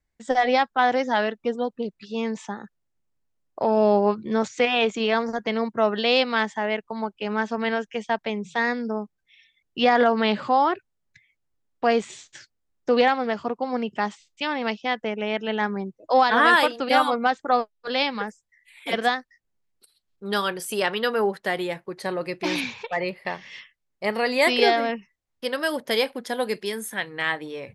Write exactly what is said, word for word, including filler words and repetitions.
Estaría padre saber qué es lo que piensa. O no sé, si llegamos a tener un problema, saber como que más o menos qué está pensando. Y a lo mejor, pues, tuviéramos mejor comunicación, imagínate leerle la mente. O a lo mejor Ay, tuviéramos no. más problemas, ¿verdad? No, no, sí, a mí no me gustaría escuchar lo que piensa mi pareja. En realidad Sí, creo a que, ver. que no me gustaría escuchar lo que piensa nadie.